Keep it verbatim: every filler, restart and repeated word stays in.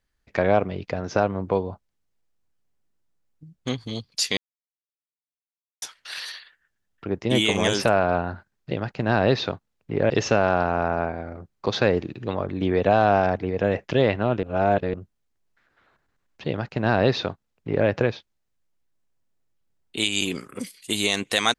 descargarme y cansarme un poco. Ujú, sí. Porque tiene Y en como el, esa, eh, más que nada eso, liga- esa cosa de como liberar, liberar estrés, ¿no? Liberar, eh, sí, más que nada eso, liberar estrés. y, y en temas